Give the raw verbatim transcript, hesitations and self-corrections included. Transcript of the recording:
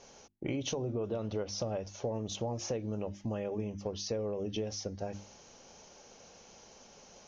Each oligodendrocyte forms one segment of myelin for several adjacent axons.